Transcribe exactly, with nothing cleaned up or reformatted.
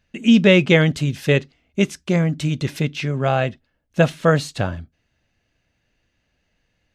The eBay Guaranteed Fit, it's guaranteed to fit your ride the first time.